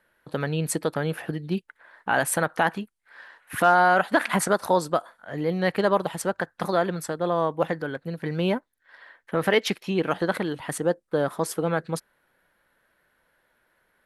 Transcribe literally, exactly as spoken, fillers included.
وتمانين ستة وتمانين في الحدود دي على السنه بتاعتي. فرحت داخل حسابات خاص بقى، لان كده برضه حسابات كانت تاخد اقل من صيدله بواحد ولا اتنين في المية، فما فرقتش كتير. رحت داخل حسابات خاص في جامعه مصر.